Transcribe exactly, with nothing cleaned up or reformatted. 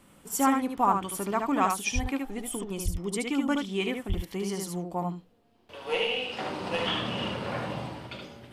Спеціальні пандуси для колясочників, відсутність будь-яких бар'єрів, ліфти зі звуком.